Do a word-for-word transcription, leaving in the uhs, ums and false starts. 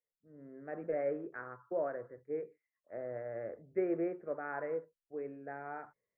mhmm, Maribei ha a cuore perché, ehm, deve trovare quella